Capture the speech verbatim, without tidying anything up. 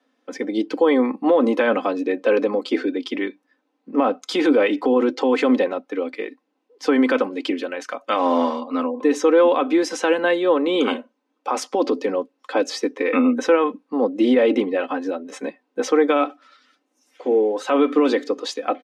ですけど、Gitcoin も似たような感じで誰でも寄付できる、まあ寄付がイコール投票みたいになってるわけ、そういう見方もできるじゃないですか。ああ、なるほど。でそれをアビュースされないように、はい、パスポートっていうのを開発してて、うん、それはもう ディーアイディー みたいな感じなんですね。でそれがこうサブプロジェクトとしてあっ